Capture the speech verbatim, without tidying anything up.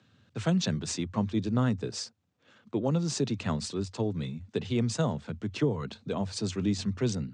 The French embassy promptly denied this, but one of the city councillors told me that he himself had procured the officer's release from prison.